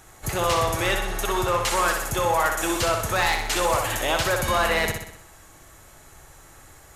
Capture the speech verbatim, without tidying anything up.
Come in through the front door, through the back door, everybody